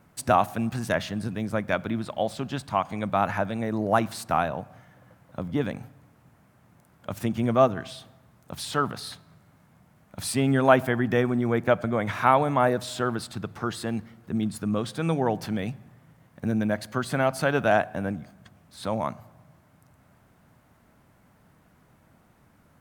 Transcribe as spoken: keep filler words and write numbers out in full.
stuff and possessions and things like that, but he was also just talking about having a lifestyle of giving, of thinking of others, of service, of seeing your life every day when you wake up and going, how am I of service to the person that means the most in the world to me, and then the next person outside of that, and then so on.